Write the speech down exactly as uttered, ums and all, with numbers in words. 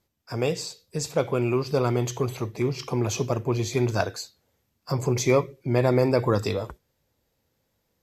A més, és freqüent l'ús d'elements constructius com les superposicions d'arcs, amb funció merament decorativa.